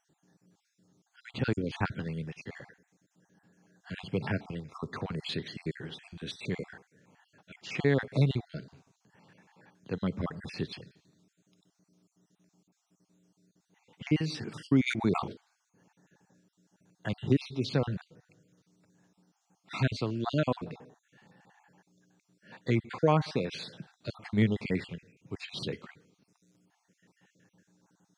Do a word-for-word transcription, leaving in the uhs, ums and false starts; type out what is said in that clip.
Let me tell you what's happening in the chair. And it's been happening for twenty-six years in this chair. A chair anyone that my partner sits in. His free will and his discernment has allowed a process of communication which is sacred.